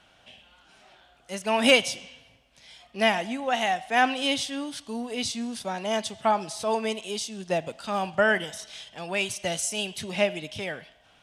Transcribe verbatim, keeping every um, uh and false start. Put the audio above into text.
It's going to hit you. Now, you will have family issues, school issues, financial problems, so many issues that become burdens and weights that seem too heavy to carry.